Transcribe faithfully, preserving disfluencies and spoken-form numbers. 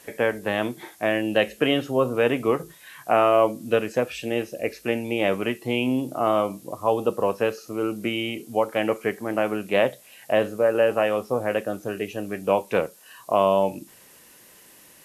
At them, and the experience was very good. Uh, the receptionist explained me everything, uh, how the process will be, what kind of treatment I will get, as well as I also had a consultation with doctor. Um,